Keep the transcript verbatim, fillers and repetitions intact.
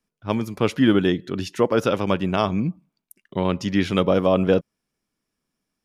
haben wir uns ein paar Spiele überlegt und ich droppe jetzt einfach mal die Namen und die, die schon dabei waren, werden